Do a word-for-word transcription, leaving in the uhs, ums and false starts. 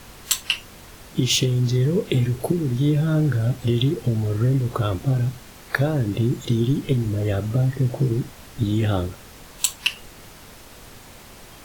Ishengyero erikuru ry'eihanga riri omu rurembo Kampala kandi riri enyuma ya banka enkuru y'eihanga.